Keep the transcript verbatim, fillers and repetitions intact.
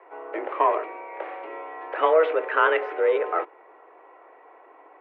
and color. Colors with Connex three are